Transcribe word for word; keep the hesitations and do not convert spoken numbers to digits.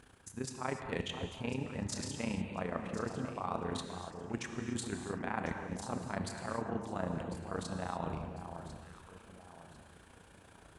This high pitch, attained and sustained by our Puritan fathers, which produced a dramatic and sometimes terrible blend of personality.